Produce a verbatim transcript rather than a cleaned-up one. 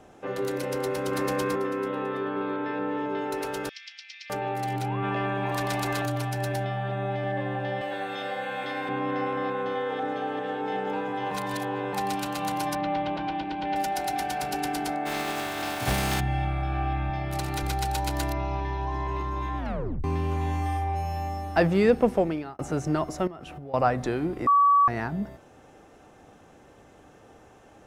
I view the performing arts as not so much what I do, it's who I am.